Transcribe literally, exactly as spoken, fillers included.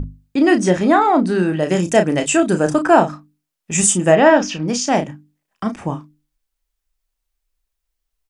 Il ne dit rien de la véritable nature de votre corps. Juste une valeur sur une échelle, un poids.